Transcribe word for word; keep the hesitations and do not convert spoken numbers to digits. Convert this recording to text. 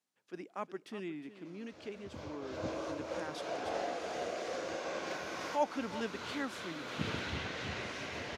for the opportunity to communicate His Word and to pastor His Word. Paul could have lived a carefree life.